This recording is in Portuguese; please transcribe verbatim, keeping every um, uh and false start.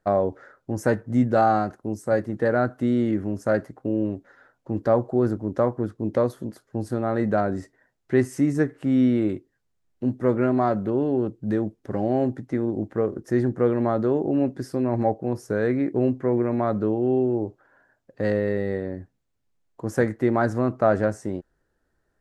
tal, um site didático, um site interativo, um site com, com tal coisa, com tal coisa, com tais fun- funcionalidades. Precisa que um programador dê o prompt, o, o pro- seja um programador ou uma pessoa normal consegue, ou um programador eh, consegue ter mais vantagem assim.